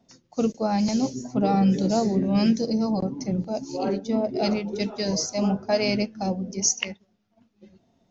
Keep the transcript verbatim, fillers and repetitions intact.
kurwanya no kurandura burundu ihohoterwa iryo ari ryo ryose mu Karere ka Bugesera